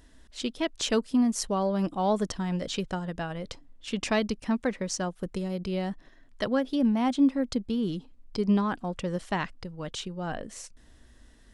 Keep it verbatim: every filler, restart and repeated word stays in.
She kept choking and swallowing all the time that she thought about it. She tried to comfort herself with the idea that what he imagined her to be did not alter the fact of what she was.